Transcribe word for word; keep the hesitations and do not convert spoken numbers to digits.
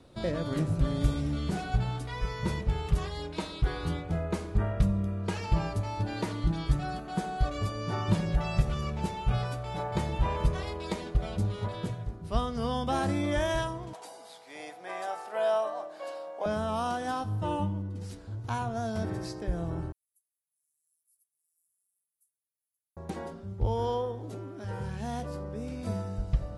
everything. For nobody else gave me a thrill. Where are your thoughts? I love you still. Oh, I had to be